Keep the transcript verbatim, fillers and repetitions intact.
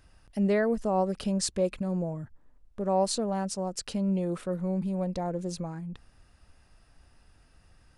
And therewithal the king spake no more, but all Sir Launcelot's kin knew for whom he went out of his mind.